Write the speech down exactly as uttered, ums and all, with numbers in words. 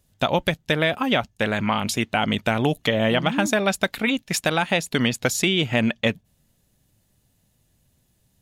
että opettelee ajattelemaan sitä, mitä lukee. Ja mm-hmm. vähän sellaista kriittistä lähestymistä siihen, että